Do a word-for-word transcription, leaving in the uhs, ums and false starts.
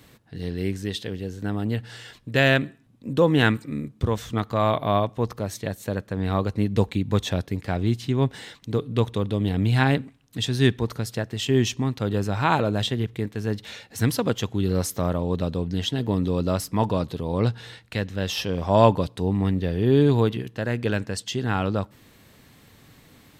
hogy egy légzést, hogy ez nem annyira. De Domján profnak a, a podcastját szeretem én hallgatni, Doki, bocsánat, inkább így hívom, Do, doktor Domján Mihály, és az ő podcastját, és ő is mondta, hogy ez a háladás egyébként, ez, egy, ez nem szabad csak úgy az asztalra odadobni, és ne gondold azt magadról, kedves hallgató, mondja ő, hogy te reggelent ezt csinálod,